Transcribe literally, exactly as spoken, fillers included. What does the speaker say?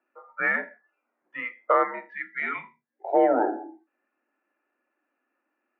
de The Amityville Horror.